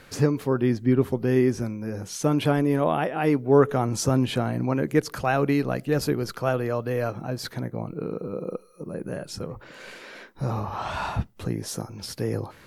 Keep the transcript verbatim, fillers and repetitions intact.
Him for these beautiful days and the sunshine. You know, I, I work on sunshine. When it gets cloudy, like yesterday it was cloudy all day, I, I was kind of going uh, like that. So, oh, please, sun, stay